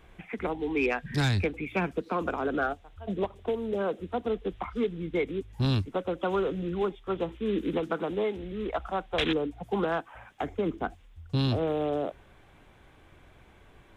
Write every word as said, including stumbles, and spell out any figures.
العموميه أي. كان في شهر سبتمبر على ما اعتقد، وقت كان في فتره التحويل الوزاري، في فتره اللي هو توجه فيه الى البرلمان لاقرار الحكومه الثالثه. آه